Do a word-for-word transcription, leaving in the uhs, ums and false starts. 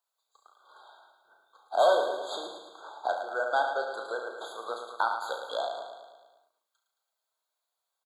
Oh, see, have you remembered the lyrics for this answer yet?